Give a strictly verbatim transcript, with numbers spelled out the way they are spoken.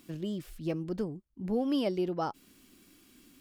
reef ಎಂಬುದು ಭೂಮಿಯಲ್ಲಿರುವ